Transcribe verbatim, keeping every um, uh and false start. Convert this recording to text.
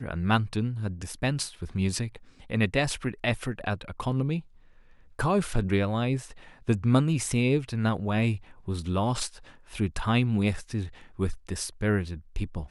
and Manton had dispensed with music in a desperate effort at economy, Kouff had realised that money saved in that way was lost through time wasted with dispirited people.